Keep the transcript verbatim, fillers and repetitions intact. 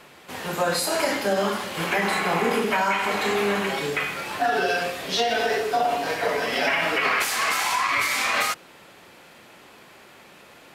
Le vol cent quatorze est maintenant au départ pour tenir le dos. Alors, j'aimerais tant d'accorder un